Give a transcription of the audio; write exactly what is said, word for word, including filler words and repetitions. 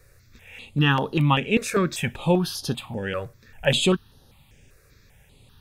Now, in my intro to post tutorial, I showed